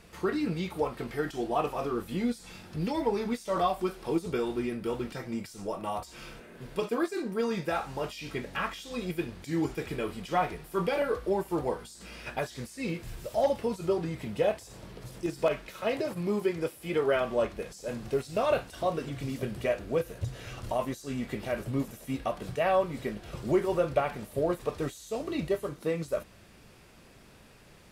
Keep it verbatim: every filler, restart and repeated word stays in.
Pretty unique one compared to a lot of other reviews. Normally we start off with posability and building techniques and whatnot, but there isn't really that much you can actually even do with the Kanohi Dragon, for better or for worse. As you can see, all the posability you can get is by kind of moving the feet around like this, and there's not a ton that you can even get with it. Obviously, you can kind of move the feet up and down, you can wiggle them back and forth, but there's so many different things that